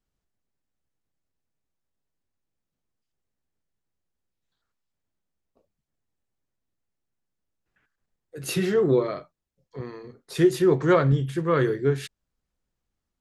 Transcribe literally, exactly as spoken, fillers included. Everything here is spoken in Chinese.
其实我，嗯，其实其实我不知道你知不知道有一个